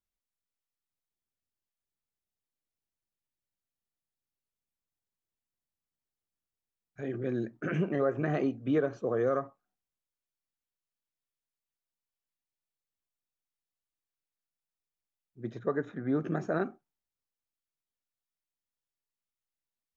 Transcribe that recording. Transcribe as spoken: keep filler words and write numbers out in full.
طيب ال- وزنها ايه، كبيرة صغيرة؟ بتتواجد في البيوت مثلا؟